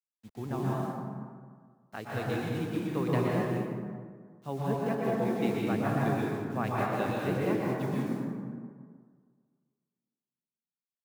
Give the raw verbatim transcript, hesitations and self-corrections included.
của nó. Tại thời điểm khi chúng tôi đang hát, hầu hết các cuộc biểu điện và năng lượng ngoài các lợi thế khác của chúng